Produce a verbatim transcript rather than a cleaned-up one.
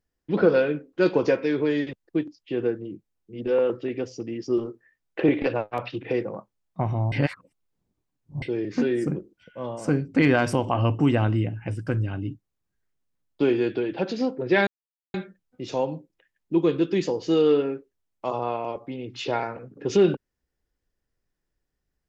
不可能，这国家队会会觉得你你的这个实力是可以跟他匹配的嘛？哦 ，OK， 对，所以呃，所以对你来说反而不压力啊，还是更压力？对对对，他就是好像你从如果你的对手是啊、呃比你强，可是